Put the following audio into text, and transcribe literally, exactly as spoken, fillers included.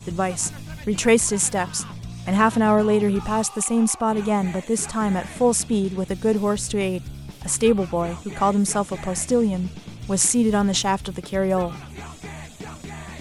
advice, retraced his steps, and half an hour later he passed the same spot again, but this time at full speed with a good horse to aid. A stable boy, who called himself a postilion, was seated on the shaft of the carriole.